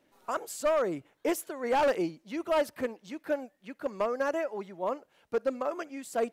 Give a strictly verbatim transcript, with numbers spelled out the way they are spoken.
I'm sorry, it's the reality. You guys can, you can, you can moan at it all you want, but the moment you say